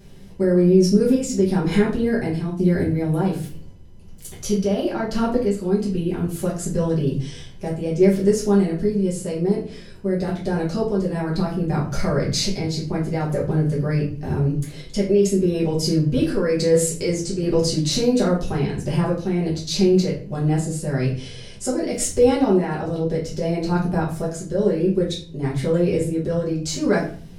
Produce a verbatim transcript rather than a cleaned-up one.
where we use movies to become happier and healthier in real life. Today, our topic is going to be on flexibility. Got the idea for this one in a previous segment where Doctor Donna Copeland and I were talking about courage, and she pointed out that one of the great um, techniques in being able to be courageous is to be able to change our plans, to have a plan and to change it when necessary. So I'm going to expand on that a little bit today and talk about flexibility, which naturally is the ability to re-